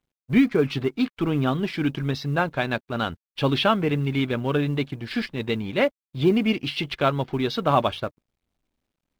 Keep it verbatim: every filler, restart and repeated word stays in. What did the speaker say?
Büyük ölçüde ilk turun yanlış yürütülmesinden kaynaklanan çalışan verimliliği ve moralindeki düşüş nedeniyle yeni bir işçi çıkarma furyası daha başlattı.